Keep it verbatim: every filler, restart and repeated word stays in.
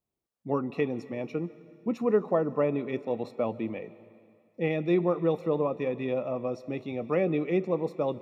Mordenkainen's Mansion, which would have required a brand new eighth level spell be made. And they weren't real thrilled about the idea of us making a brand new eighth level spell